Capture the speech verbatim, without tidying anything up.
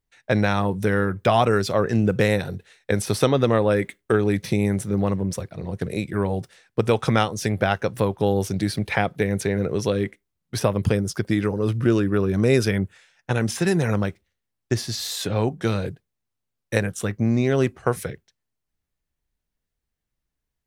and now their daughters are in the band. And so some of them are like early teens, and then one of them's like, I don't know, like an eight-year-old, but they'll come out and sing backup vocals and do some tap dancing. And it was like, we saw them play in this cathedral, and it was really, really amazing. And I'm sitting there and I'm like, this is so good. And it's like nearly perfect.